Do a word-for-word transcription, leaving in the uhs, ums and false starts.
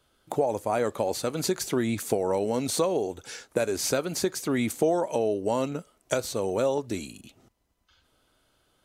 Qualify or call seven six three, four oh one, SOLD. That is seven six three, four oh one, S O L D.